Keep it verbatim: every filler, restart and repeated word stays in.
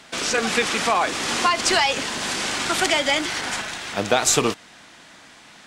seven fifty-five. five two eight. Off I go then. And that sort of